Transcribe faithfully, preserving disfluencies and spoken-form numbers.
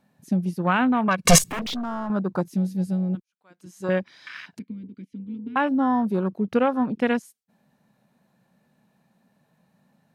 edukacją wizualną, artystyczną, edukacją związaną na przykład z taką edukacją globalną, wielokulturową i teraz